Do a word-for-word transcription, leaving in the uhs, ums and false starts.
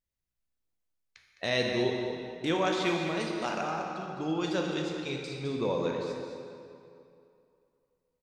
É, do, eu achei o mais barato dois a dois e quinhentos mil dólares.